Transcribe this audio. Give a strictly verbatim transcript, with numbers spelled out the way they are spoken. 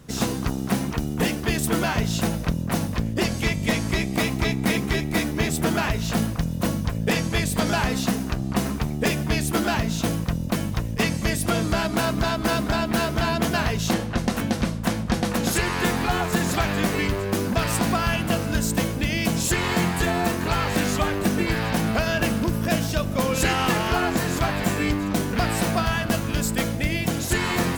Ik mis mijn meisje. Ik, ik, ik, ik, ik, ik, ik, ik, ik mis mijn meisje. Ik mis mijn meisje. Ik mis mijn meisje. Ik mis mijn ma ma ma ma ma ma ma meisje. Sinterklaas is Zwarte Piet, marsepein dat lust ik niet. Sinterklaas is Zwarte Piet en ik hoef geen chocola. Sinterklaas is Zwarte Piet, marsepein dat lust ik niet.